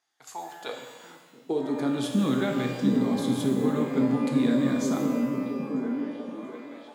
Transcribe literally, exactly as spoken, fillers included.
Foten. Och då kan du snurra bättre i glaset så du får upp en bouquet i näsan.